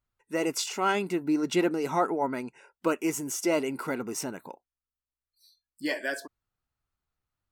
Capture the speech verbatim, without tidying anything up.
that it's trying to be legitimately heartwarming, but is instead incredibly cynical. Yeah, that's